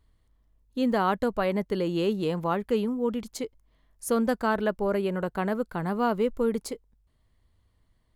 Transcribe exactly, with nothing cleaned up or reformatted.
இந்த ஆட்டோ பயணத்திலேயே என் வாழ்க்கையும் ஓடிடுச்சு. சொந்த கார்ல போற என்னோட கனவு கனவாவே போயிடுச்சு.